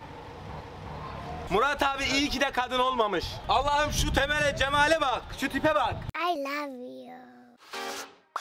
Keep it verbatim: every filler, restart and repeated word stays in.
Murat abi iyi ki de kadın olmamış. Allah'ım şu temele, cemale bak. Şu tipe bak. I love you.